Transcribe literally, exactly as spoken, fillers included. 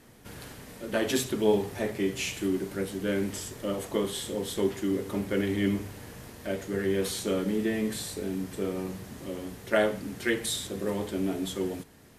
a digestible package to the President, uh, of course also to accompany him at various uh, meetings and uh, uh, tri trips abroad and, and so on.